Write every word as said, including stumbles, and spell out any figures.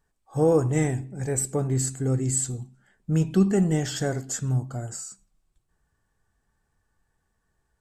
Ho ne, respondis Floriso, mi tute ne ŝercmokas.